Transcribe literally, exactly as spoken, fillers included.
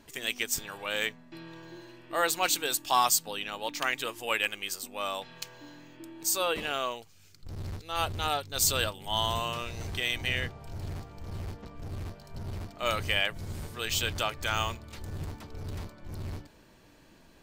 anything that gets in your way. Or as much of it as possible, you know, while trying to avoid enemies as well. So, you know, not, not necessarily a long game here. Okay, I really should have ducked down.